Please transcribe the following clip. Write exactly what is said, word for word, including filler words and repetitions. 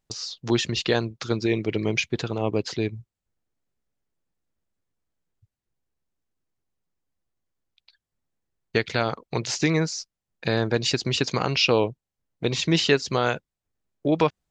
wo ich mich gern drin sehen würde in meinem späteren Arbeitsleben. Ja klar. Und das Ding ist, äh, wenn ich jetzt mich jetzt mal anschaue, wenn ich mich jetzt mal